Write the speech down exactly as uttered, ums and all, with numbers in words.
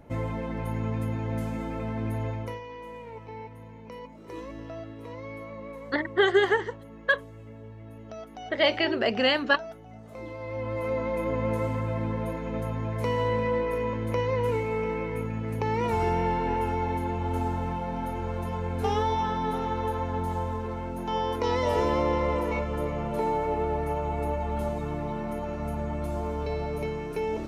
تخيل كده نبقى جيران بقى.